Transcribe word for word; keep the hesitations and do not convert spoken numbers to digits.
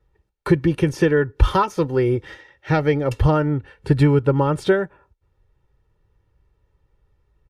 could be considered possibly having a pun to do with the monster.